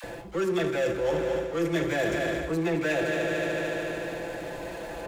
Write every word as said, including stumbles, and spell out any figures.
Where's my bed, bro? Where's my bed? Where's my bed?